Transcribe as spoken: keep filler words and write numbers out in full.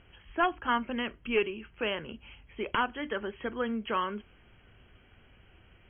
Self-confident beauty Franny is the object of a sibling John's